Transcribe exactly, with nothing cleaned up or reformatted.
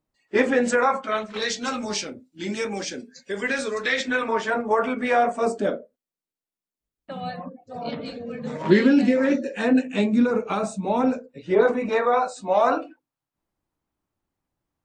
If instead of translational motion, linear motion, if it is rotational motion, what will be our first step? We will give it an angular, a small, here we gave a small